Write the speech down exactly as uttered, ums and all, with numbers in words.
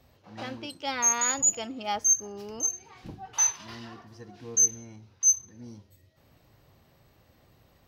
Cantikan ikan hiasku. Nah, itu bisa digoreng nih. Udah nih.